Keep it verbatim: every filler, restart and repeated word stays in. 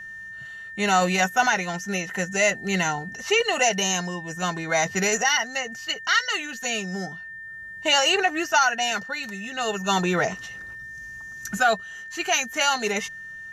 You know, yeah, somebody gonna snitch because that, you know, she knew that damn movie was gonna be ratchet. I, that shit, I knew you seen one. Hell, even if you saw the damn preview, you know it was gonna be ratchet. So she can't tell me that she